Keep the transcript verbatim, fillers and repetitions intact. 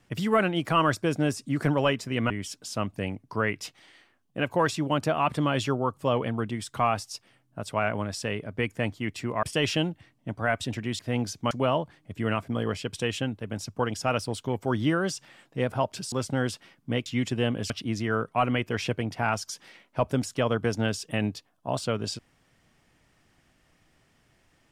If you run an e-commerce business, you can relate to the amount of something great. And of course, you want to optimize your workflow and reduce costs. That's why I want to say a big thank you to ShipStation and perhaps introduce things much well. If you are not familiar with ShipStation, they've been supporting Side Hustle School for years. They have helped listeners make you to them is much easier, automate their shipping tasks, help them scale their business, and also this